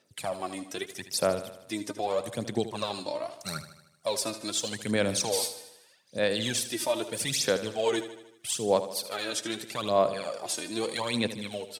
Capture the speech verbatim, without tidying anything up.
kan man inte riktigt så här, det är inte bara, du kan inte gå på namn bara. Mm. Allsvenskan är så mycket mer än så. Just i fallet med Fischer, det var ju så att jag skulle inte kalla, alltså, jag har ingenting emot